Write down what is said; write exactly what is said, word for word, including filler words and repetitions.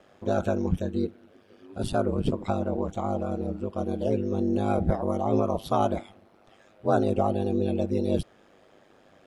هداة المهتدين. أسأله سبحانه وتعالى أن يرزقنا العلم النافع والعمل الصالح، وأن يجعلنا من الذين يستمعون